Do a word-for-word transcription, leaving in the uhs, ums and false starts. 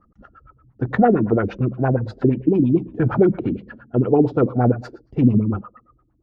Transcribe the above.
The command dimension annexed the E to Hoki and also annexed T.